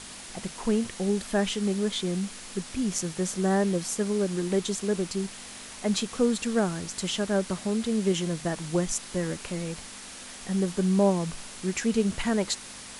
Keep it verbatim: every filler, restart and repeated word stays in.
At the quaint, old-fashioned English inn, the peace of this land of civil and religious liberty, and she closed her eyes to shut out the haunting vision of that west barricade, and of the mob retreating panic